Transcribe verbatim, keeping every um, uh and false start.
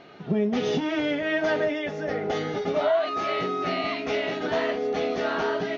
When you hear, let me hear you sing. Voices singing, let's be jolly.